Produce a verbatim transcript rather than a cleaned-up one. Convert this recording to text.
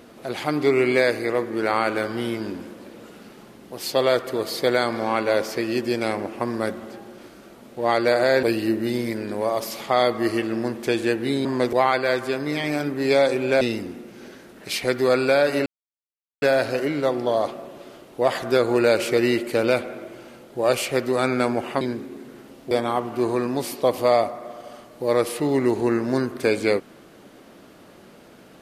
الحمد لله رب العالمين، والصلاة والسلام على سيدنا محمد وعلى آله الطيبين وأصحابه المنتجبين وعلى جميع أنبياء الله. أشهد أن لا إله إلا الله وحده لا شريك له، وأشهد أن محمدًا عبده المصطفى ورسوله المنتجب.